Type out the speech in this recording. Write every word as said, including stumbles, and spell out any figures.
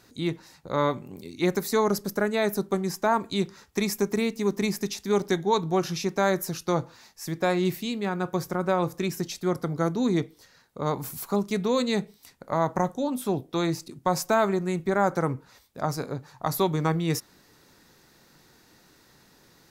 И, э, и это все распространяется вот по местам. И триста третий — триста четвёртый год, больше считается, что святая Ефимия, она пострадала в триста четвёртом году. И э, в Халкидоне э, проконсул, то есть поставленный императором ос- особый наместник,